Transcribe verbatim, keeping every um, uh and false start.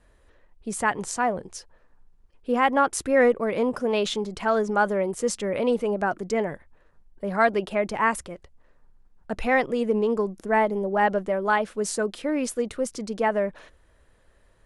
He sat in silence. He had not spirit or inclination to tell his mother and sister anything about the dinner. They hardly cared to ask it. Apparently the mingled thread in the web of their life was so curiously twisted together